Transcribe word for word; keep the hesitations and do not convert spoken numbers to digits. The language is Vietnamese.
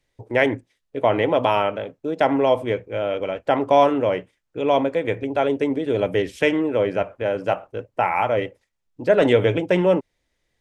nhanh. Thế còn nếu mà bà cứ chăm lo việc uh, gọi là chăm con rồi cứ lo mấy cái việc linh ta linh tinh, ví dụ là vệ sinh rồi giặt uh, giặt tả rồi rất là nhiều việc linh tinh luôn,